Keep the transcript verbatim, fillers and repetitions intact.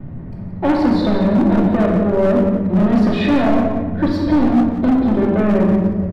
Also starring on Fred Ward, Vanessa Shaw, Chris Penn, and Peter Berg.